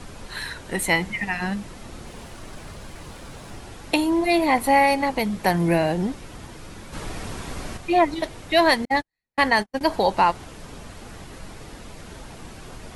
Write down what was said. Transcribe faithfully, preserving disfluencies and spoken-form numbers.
我想想，因为他在那边等人，对呀，就就很像他拿这个火把